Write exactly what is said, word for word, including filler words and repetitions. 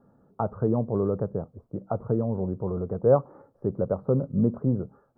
attrayant pour le locataire. Et ce qui est attrayant aujourd'hui pour le locataire, c'est que la personne maîtrise